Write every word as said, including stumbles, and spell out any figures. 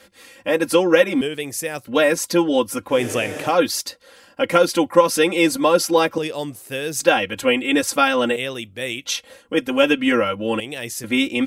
And it's already moving southwest towards the Queensland coast. A coastal crossing is most likely on Thursday between Innisfail and Airlie Beach, with the Weather Bureau warning a severe impact